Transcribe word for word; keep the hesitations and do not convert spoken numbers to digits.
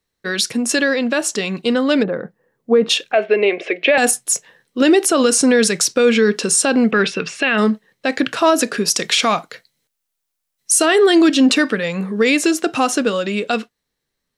consider investing in a limiter, which, as the name suggests, limits a listener's exposure to sudden bursts of sound that could cause acoustic shock. Sign language interpreting raises the possibility of